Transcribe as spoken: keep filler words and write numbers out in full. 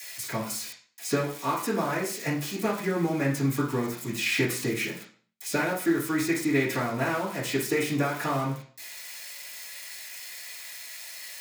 It's cost. So optimize and keep up your momentum for growth with ShipStation. Sign up for your free sixty-day trial now at ShipStation dot com.